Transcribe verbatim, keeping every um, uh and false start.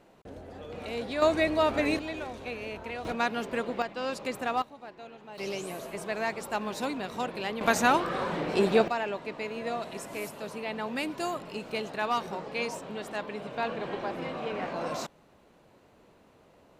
Eh, yo vengo a pedirle lo que creo que más nos preocupa a todos, que es trabajo para todos los madrileños. Es verdad que estamos hoy mejor que el año pasado y yo para lo que he pedido es que esto siga en aumento y que el trabajo, que es nuestra principal preocupación, llegue a todos.